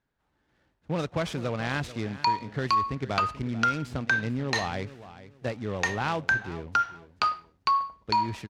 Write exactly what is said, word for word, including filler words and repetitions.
One of the questions I want to ask you and encourage you to think about is, can you name something in your life that you're allowed to do, but you should